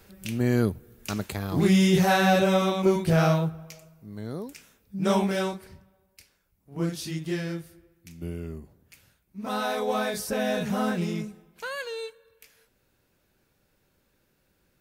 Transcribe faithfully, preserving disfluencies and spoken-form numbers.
Moo. I'm a cow. We had a moo cow. Moo? No milk would she give. Moo. My wife said, honey,